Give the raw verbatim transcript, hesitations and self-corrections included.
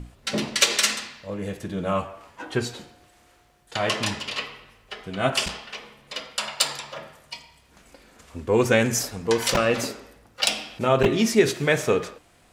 All you have to do now, just tighten the nuts on both ends, on both sides. Now the easiest method